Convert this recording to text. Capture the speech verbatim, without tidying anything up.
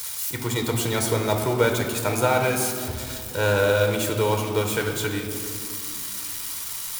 I później to przyniosłem na próbę, czy jakiś tam zarys. E, Misiu dołożył do siebie, czyli